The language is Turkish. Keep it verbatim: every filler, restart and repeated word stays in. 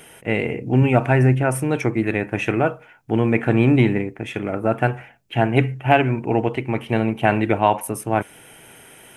E, bunun yapay zekasını da çok ileriye taşırlar. Bunun mekaniğini de ileriye taşırlar. Zaten kendi, hep her bir robotik makinenin kendi bir hafızası var.